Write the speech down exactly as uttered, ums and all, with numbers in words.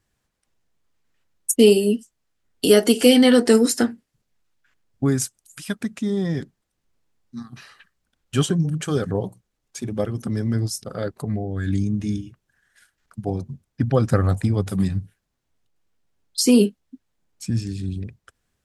Sí. ¿Y a ti qué género te gusta? Pues fíjate que mm, yo soy mucho de rock, sin embargo también me gusta como el indie, como tipo alternativo también. Sí. Sí, sí, sí, sí.